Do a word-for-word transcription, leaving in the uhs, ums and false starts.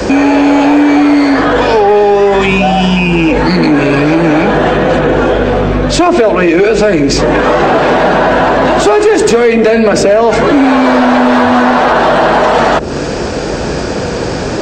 So I felt right out of things. So I just joined in myself.